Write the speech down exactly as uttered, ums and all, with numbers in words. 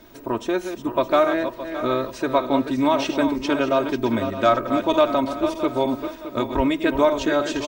procese, după care uh, se va continua și pentru celelalte domenii. Dar, încă o dată am spus că vom uh, promite doar ceea ce